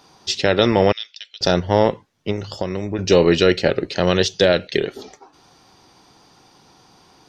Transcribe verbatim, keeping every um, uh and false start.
کردن مامانم تک و تنها این خانم رو جابجا کرد و کمرش درد گرفت.